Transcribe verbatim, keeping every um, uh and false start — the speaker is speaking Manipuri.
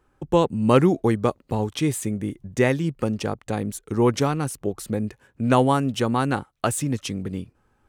ꯑꯇꯣꯞꯄ ꯃꯔꯨꯑꯣꯏꯕ ꯄꯥꯎꯆꯦꯁꯤꯡꯗꯤ daily Punjab times, ꯔꯣꯖꯥꯅꯥ spokesman, Nawan ꯖꯃꯥꯅꯥ ꯑꯁꯤꯅꯆꯤꯡꯕꯅꯤ꯫